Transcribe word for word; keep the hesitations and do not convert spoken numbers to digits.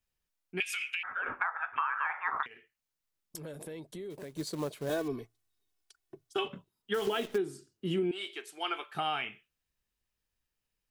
Uh, thank you. Thank you so much for having me. So your life is unique. It's one of a kind.